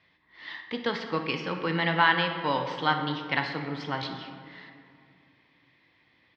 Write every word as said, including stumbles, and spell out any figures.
Tyto skoky jsou pojmenovány po slavných krasobruslařích.